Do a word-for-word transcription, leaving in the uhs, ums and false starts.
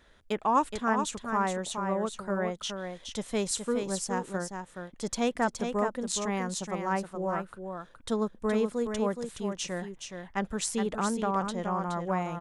It oft-times requires heroic courage to face fruitless effort, to take up the broken strands of a life work, to look bravely toward the future, and proceed undaunted on our way.